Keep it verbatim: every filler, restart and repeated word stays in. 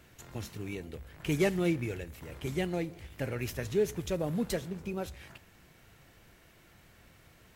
construyendo, que ya no hay violencia, que ya no hay terroristas. Yo he escuchado a muchas víctimas